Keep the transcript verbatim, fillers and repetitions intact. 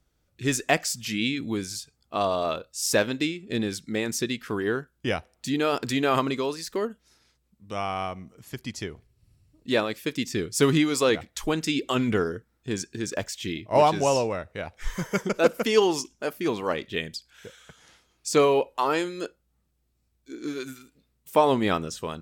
his X G was uh seventy in his Man City career. Yeah. Do you know? Do you know how many goals he scored? Um, fifty-two. Yeah, like fifty-two. So he was like yeah. twenty under his his X G. Oh, I'm is, well aware. Yeah. that feels that feels right, James. Yeah. So I'm. Uh, follow me on this one.